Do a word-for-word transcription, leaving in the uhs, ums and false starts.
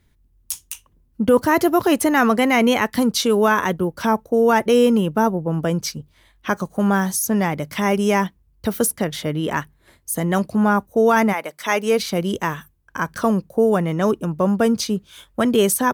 Doka ta bakwai tana magana ne akan cewa a doka kowa ɗaya ne babu bambanci, haka kuma suna da kariya ta fuskar shari'a, sannan kuma kowa na da kariyar shari'a a kan kowane nau'in bambanci wanda ya saɓa